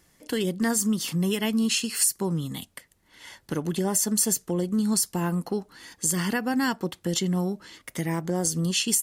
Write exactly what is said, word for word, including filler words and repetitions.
To je jedna z mých nejranějších vzpomínek. Probudila jsem se z poledního spánku, zahrabaná pod peřinou, která byla z vnější